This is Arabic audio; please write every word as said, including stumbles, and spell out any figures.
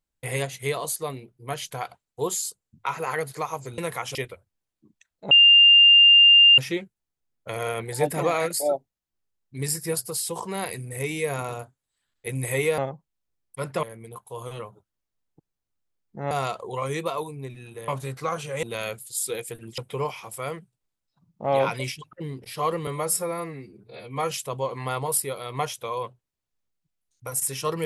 هي هي اصلا مشتى. بص، احلى حاجه تطلعها في انك عشان الشتاء. ماشي. آه ميزتها بقى يا اسطى، اه. ميزه يا اسطى السخنه ان هي ان هي اه. فانت من القاهره اه. قريبه قوي من ال... ما بتطلعش عين في الص... في ال... عشان تروحها، فاهم؟ اه. يعني شرم شرم مثلا، مشتى بق- ما مصيف مشتى اه بس شرم